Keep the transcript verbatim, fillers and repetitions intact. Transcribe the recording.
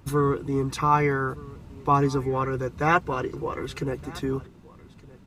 over the entire bodies of water that that body of water is connected to.